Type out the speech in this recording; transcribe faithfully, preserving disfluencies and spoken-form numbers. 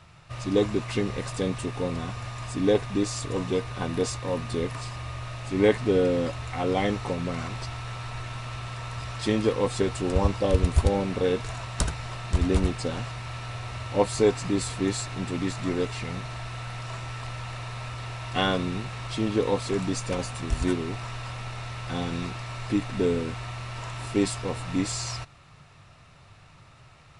select the trim extend to corner, select this object and this object, select the align command, change the offset to one thousand four hundred millimeter, offset this face into this direction, and change the offset distance to zero, and pick the face of this